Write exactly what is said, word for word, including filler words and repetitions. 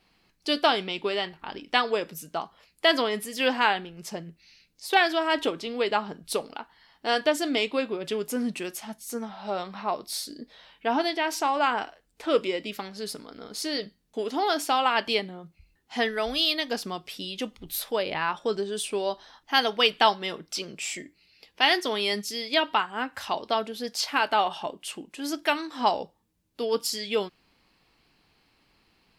就到底玫瑰在哪里，但我也不知道。但总而言之就是它的名称，虽然说它酒精味道很重啦，呃，但是玫瑰果油鸡我真的觉得它真的很好吃。然后那家烧腊特别的地方是什么呢？是普通的烧腊店呢很容易那个什么皮就不脆啊，或者是说它的味道没有进去，反正总而言之要把它烤到就是恰到好处，就是刚好多汁又